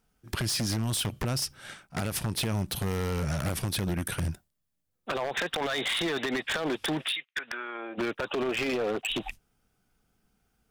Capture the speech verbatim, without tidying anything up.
précisément sur place à la frontière entre à la frontière de l'Ukraine? Alors en fait, on a ici des médecins de tout type de, de pathologies euh, qui